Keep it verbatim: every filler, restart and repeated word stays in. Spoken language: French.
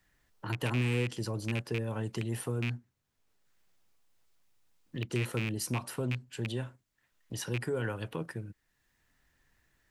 Internet, les ordinateurs, les téléphones, les téléphones, les smartphones, je veux dire. Mais c'est vrai qu'à leur époque, euh,